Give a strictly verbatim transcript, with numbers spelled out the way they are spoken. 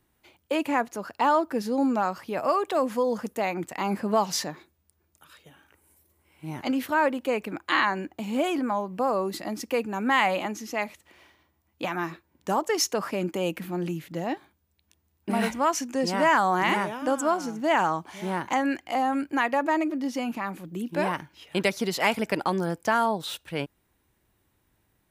Ik heb toch elke zondag je auto volgetankt en gewassen. Ach ja. ja. En die vrouw die keek hem aan, helemaal boos. En ze keek naar mij en ze zegt... Ja, maar dat is toch geen teken van liefde? Maar dat was het dus ja. wel, hè? Ja. Dat was het wel. Ja. En um, nou, daar ben ik me dus in gaan verdiepen. Ja. En dat je dus eigenlijk een andere taal spreekt.